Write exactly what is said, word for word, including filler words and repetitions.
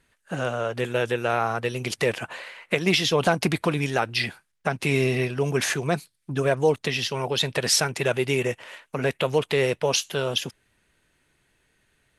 eh, del- della- dell'Inghilterra e lì ci sono tanti piccoli villaggi, tanti lungo il fiume, dove a volte ci sono cose interessanti da vedere. Ho letto a volte post su